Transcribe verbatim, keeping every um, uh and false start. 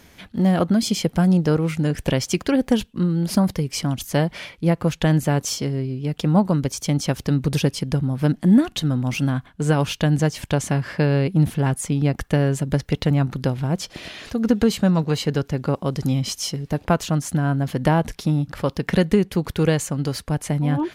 odnosi się pani do różnych treści, które też są w tej książce. Jak oszczędzać, jakie mogą być cięcia w tym budżecie domowym, na czym można zaoszczędzać w czasach inflacji, jak te zabezpieczenia budować. To gdybyśmy mogły się do tego odnieść, tak patrząc na, na wydatki, kwoty kredytu, które są do spłacenia.